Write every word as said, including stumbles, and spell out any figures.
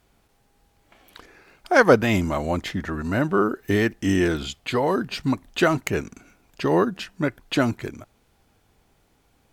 I have a name I want you to remember. It is George McJunkin. George McJunkin.